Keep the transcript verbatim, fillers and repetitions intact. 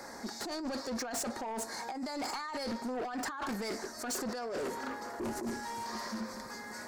came with the dresser pulls, and then added glue on top of it for stability.